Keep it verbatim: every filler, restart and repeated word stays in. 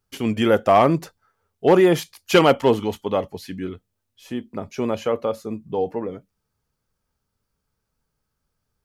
ești un diletant, ori ești cel mai prost gospodar posibil. Și, na, și una și alta sunt două probleme.